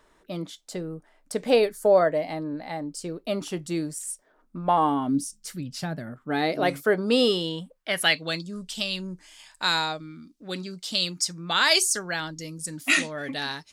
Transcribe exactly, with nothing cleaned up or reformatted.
in, to to pay it forward and and to introduce moms to each other, right? Mm-hmm. Like for me, it's like when you came um when you came to my surroundings in Florida,